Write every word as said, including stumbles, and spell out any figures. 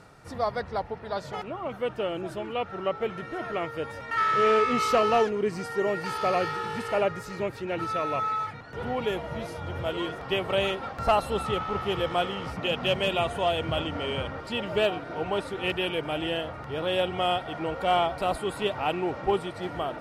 Avec la population. Non, en fait, nous sommes là pour l'appel du peuple, en fait. Et Inch'Allah, nous résisterons jusqu'à la, jusqu'à la décision finale, Inch'Allah. Tous les fils du Mali devraient s'associer pour que le Mali de demain là soit un Mali meilleur. S'ils veulent au moins aider les Maliens, et réellement, ils n'ont qu'à s'associer à nous positivement.